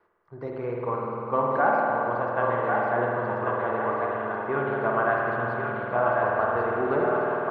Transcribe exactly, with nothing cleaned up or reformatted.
de que con Chromecast, como cosas tan necesarias, cosas tan de coordinación y cámaras que son sincronizadas por parte de Google,